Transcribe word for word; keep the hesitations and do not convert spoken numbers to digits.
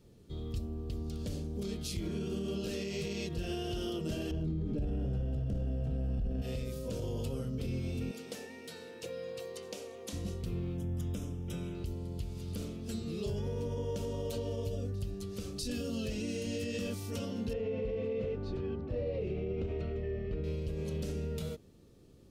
Would you lay down and die for me? And Lord, to live from day to day